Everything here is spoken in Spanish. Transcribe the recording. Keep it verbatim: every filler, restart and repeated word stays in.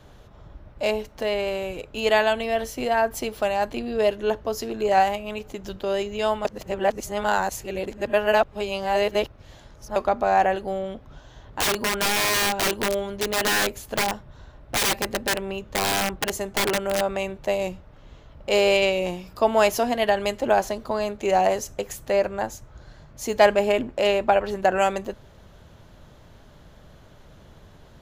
Este, ir a la universidad si fue negativo y ver las posibilidades en el Instituto de Idiomas, desde Blatísima más, que le de verdad, pues en A D D toca pagar algún, alguna, algún dinero extra para que te permitan presentarlo nuevamente, eh, como eso generalmente lo hacen con entidades externas, si tal vez el, eh, para presentarlo nuevamente